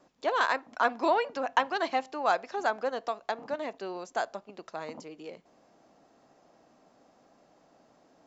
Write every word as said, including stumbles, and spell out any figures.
Yeah lah, I'm I'm going to I'm gonna have to what because I'm gonna talk I'm gonna have to start talking to clients already eh